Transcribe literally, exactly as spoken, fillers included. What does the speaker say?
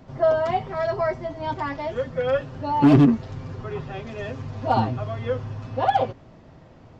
Good. How are the horses and the alpacas? They're good. Good. Everybody's hanging in. Good. How about you? Good.